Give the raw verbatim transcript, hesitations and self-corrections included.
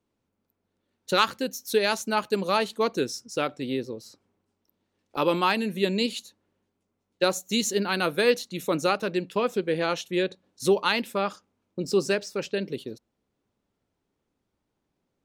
Trachtet zuerst nach dem Reich Gottes, sagte Jesus. Aber meinen wir nicht, dass dies in einer Welt, die von Satan, dem Teufel, beherrscht wird, so einfach und so selbstverständlich ist?